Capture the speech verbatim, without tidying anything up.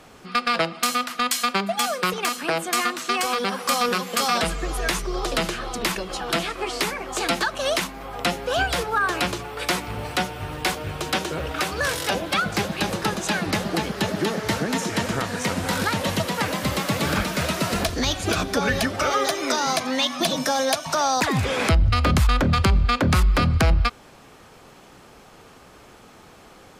Anyone seen a prince around here? Of course, of course. Prince at our school? It had to be Go-chan. Yeah, for sure. Okay, there you are. At last I found you, Prince Go-chan. Wait, you're a princess, promise of that. Let me confirm. Make me go loco, loco. Make me go loco.